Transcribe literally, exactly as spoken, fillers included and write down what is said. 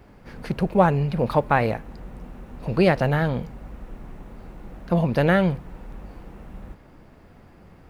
คือทุกวันที่ผมเข้าไปอ่ะผมก็อยากจะนั่งแต่ผมจะนั่ง